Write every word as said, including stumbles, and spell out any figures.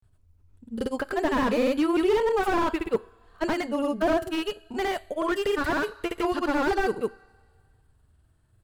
દુકાનદારે યુરિયાનું ફળ આપ્યું અને દુર્ગંધથી મને ઉલટી થાય તેવું ધ્યાન રાખ્યું.